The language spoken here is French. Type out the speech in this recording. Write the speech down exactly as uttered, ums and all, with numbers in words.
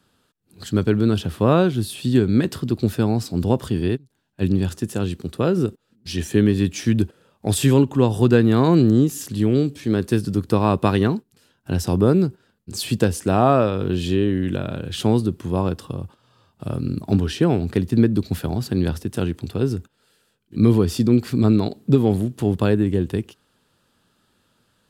Je m'appelle Benoît Chaffois, je suis maître de conférences en droit privé à l'université de Cergy-Pontoise. J'ai fait mes études en suivant le couloir rhodanien, Nice, Lyon, puis ma thèse de doctorat à Paris un, à la Sorbonne. Suite à cela, j'ai eu la chance de pouvoir être euh, embauché en qualité de maître de conférence à l'université de Cergy-Pontoise. Me voici donc maintenant devant vous pour vous parler de LegalTech.